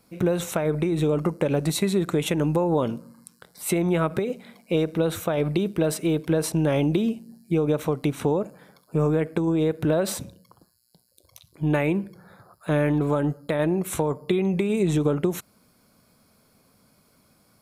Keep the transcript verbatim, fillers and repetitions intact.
Plus five D is equal to Taylor, this is equation number one. Same यहाँ पे ए plus five D plus ए plus nine D, ये हो गया forty four, ये हो गया to A plus nine and one ten, fourteen D is equal to